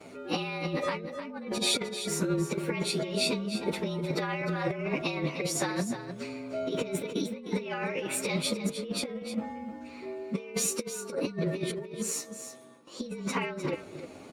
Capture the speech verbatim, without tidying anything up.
And I really wanted to show you some differentiation between the Dire Mother and her son, because they, they are extensions of each other. They're still individuals. He's entirely different.